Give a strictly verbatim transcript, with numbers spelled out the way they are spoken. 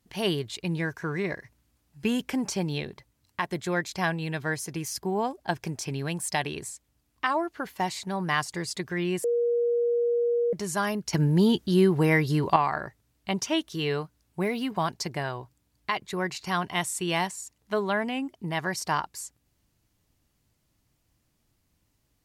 page in your career. Be continued at the Georgetown University School of Continuing Studies. Our professional master's degrees are designed to meet you where you are and take you where you want to go. At Georgetown S C S, the learning never stops.